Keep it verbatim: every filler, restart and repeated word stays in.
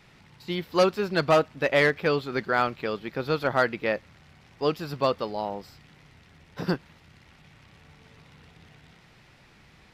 See, floats isn't about the air kills or the ground kills, because those are hard to get. Floats is about the lols.